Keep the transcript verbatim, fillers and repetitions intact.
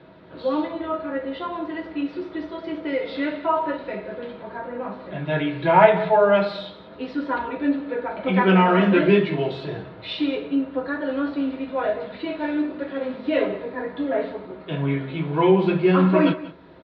Oamenilor care deja au înțeles că Iisus Hristos este jertfa perfectă pentru păcatele noastre. And that He died for us. Iisus a murit pentru păcatele noastre. Even our individual sin. Și în păcatele noastre individuale, pentru fiecare lucru pe care eu, pe care tu l-ai făcut. And we, He rose again from the